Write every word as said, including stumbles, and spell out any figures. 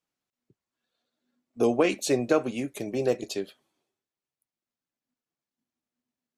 The weights in W can be negative.